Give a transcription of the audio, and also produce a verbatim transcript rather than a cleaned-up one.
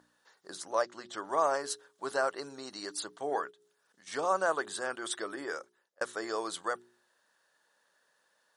is likely to rise without immediate support. Jean-Alexandre Scalia, F A O's rep